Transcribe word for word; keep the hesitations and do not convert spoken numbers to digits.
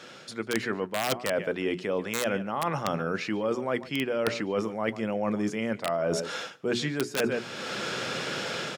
a picture of a bobcat that he had killed. He had a non-hunter. She wasn't like PETA, or she wasn't like, you know, one of these antis, but she just said,